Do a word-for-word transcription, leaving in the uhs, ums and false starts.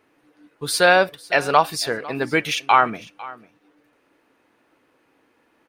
Who served as an officer in the British Army.